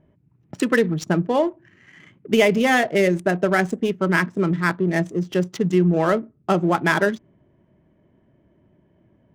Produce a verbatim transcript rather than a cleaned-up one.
super duper simple. The idea is that the recipe for maximum happiness is just to do more of, of what matters